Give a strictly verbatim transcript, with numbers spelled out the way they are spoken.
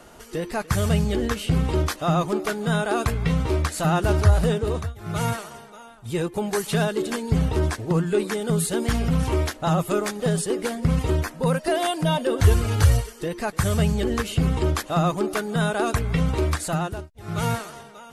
ደካከመኝልሽ አሁን ተናራብ ሳላጣህሎ የኮምቦልቻ ልጅ ነኝ ወሎዬ ነው ስሜ አፈሩ እንደሰገን ቦርከና ነው ደም ደካከመኝልሽ አሁን ተናራብ ሳላ